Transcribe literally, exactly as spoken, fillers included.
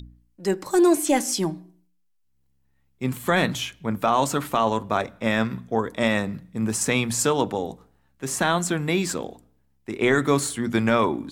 De prononciation. In French, when vowels are followed by M or N in the same syllable, the sounds are nasal. The air goes through the nose.